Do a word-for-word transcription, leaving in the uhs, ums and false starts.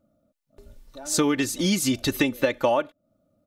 So it is easy to think that God